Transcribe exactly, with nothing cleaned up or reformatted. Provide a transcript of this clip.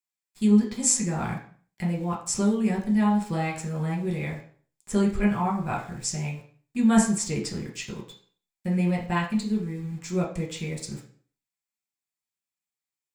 He lit his cigar, and they walked slowly up and down the flags in the languid air, till he put an arm about her, saying, "You mustn't stay till you're chilled." Then they went back into the room and drew up their chairs to the